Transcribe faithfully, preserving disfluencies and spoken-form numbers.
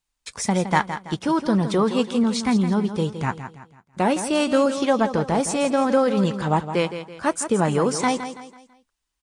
築された異教徒の城壁の下に伸びていた。大聖堂広場と大聖堂通りに代わって、かつては要塞